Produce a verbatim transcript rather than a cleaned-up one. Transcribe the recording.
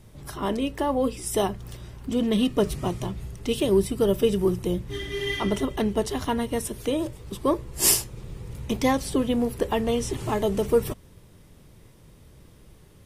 खाने का वो हिस्सा जो नहीं पच पाता, ठीक है, उसी को रफेज बोलते हैं। अब मतलब अनपचा खाना कह सकते हैं उसको। It helps to remove the undigested part of the food